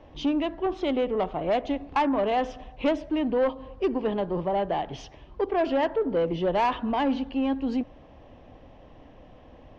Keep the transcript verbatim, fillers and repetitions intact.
Tinga, Conselheiro Lafayette, Aimorés, Resplendor e Governador Valadares. O projeto deve gerar mais de quinhentos